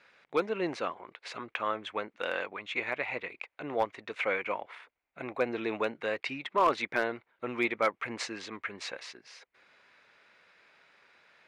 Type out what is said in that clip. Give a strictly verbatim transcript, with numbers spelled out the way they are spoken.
Gwendolyn's aunt sometimes went there when she had a headache and wanted to throw it off, and Gwendolyn went there to eat marzipan and read about princes and princesses.